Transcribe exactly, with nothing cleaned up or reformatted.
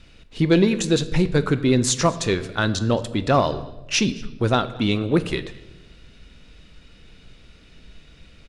He believed that a paper could be instructive and not be dull, cheap without being wicked.